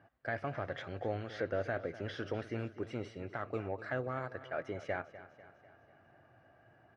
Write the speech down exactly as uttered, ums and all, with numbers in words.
该方法的成功使得在北京市中心不进行大规模开挖的条件下，